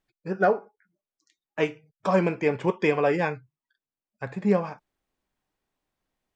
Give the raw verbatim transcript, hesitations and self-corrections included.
แล้วไอ้ก้อยมันเตรียมชุดเตรียมอะไรยังอาทิตย์เดียวอะ